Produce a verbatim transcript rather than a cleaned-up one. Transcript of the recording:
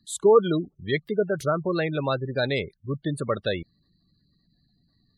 స్కోర్లు వ్యక్తిగత ట్రాంపోలైన్ల మాదిరిగానే గుర్తించబడతాయి.